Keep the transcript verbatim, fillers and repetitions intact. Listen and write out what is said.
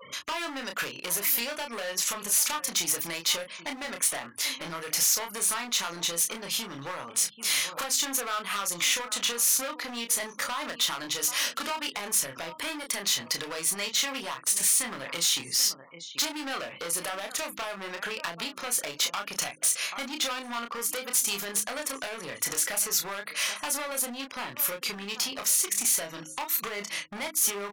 Biomimicry is a field that learns from the strategies of nature and mimics them in order to solve design challenges in the human world. Questions around housing shortages, slow commutes, and climate challenges could all be answered by paying attention to the ways nature reacts to similar issues. Jamie Miller is the Director of Biomimicry at B plus H Architects, and he joined Monocle's David Stevens a little earlier to discuss his work, as well as a new plan for a community of sixty-seven off-grid, net-zero